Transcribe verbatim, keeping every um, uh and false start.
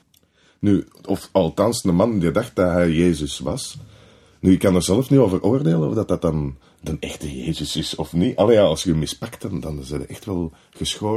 Nu, of althans een man die dacht dat hij Jezus was. Nu, ik kan er zelf niet over oordelen of dat, dat dan de echte Jezus is of niet. Allee, ja, als je hem mispakt, dan, dan is hij echt wel geschoren.